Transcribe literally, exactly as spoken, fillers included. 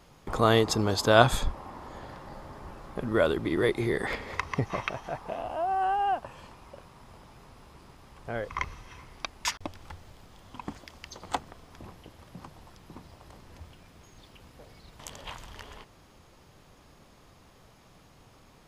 Clients and my staff, I'd rather be right here. All right.